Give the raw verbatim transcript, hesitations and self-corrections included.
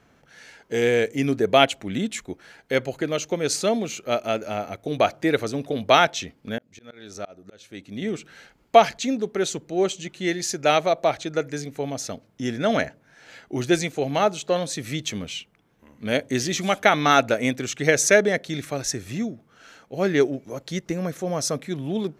É, e no debate político, é porque nós começamos a, a, a combater, a fazer um combate, né, generalizado das fake news, partindo do pressuposto de que ele se dava a partir da desinformação. E ele não é. Os desinformados tornam-se vítimas, né? Existe uma camada entre os que recebem aquilo e falam, você viu? Olha, o, aqui tem uma informação que o Lula